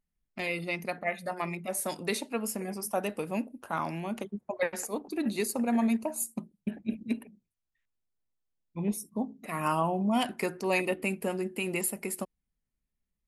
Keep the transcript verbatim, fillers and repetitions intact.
É, já entra a parte da amamentação. Deixa pra você me assustar depois. Vamos com calma, que a gente conversa outro dia sobre amamentação. Vamos com calma, que eu tô ainda tentando entender essa questão.